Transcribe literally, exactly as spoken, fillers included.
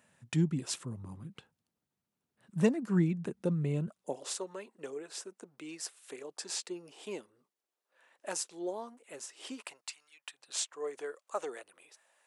dubious for a moment, then agreed that the man also might notice that the bees failed to sting him as long as he continued to destroy their other enemies.